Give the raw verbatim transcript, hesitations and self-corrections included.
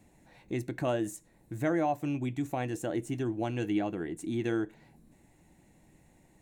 is because very often we do find ourselves, it's either one or the other. It's either